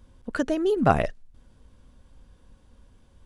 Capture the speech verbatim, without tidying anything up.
What could they mean by it?